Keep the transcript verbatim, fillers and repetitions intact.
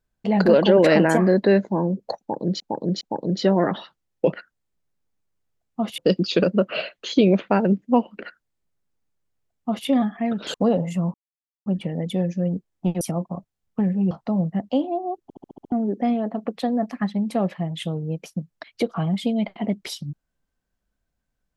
两个狗隔着围吵架。栏的对方狂狂狂叫，然后我好炫，也觉得挺烦躁的。好炫啊！还有，我有的时候会觉得，就是说有小狗或者说有动物，它哎这样子，但是它不真的大声叫出来的时候，也挺，就好像是因为它的频